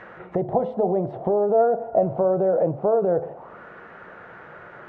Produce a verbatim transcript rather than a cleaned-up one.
They push the wings further and further and further.